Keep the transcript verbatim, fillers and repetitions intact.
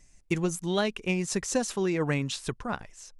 It was like a successfully arranged surprise.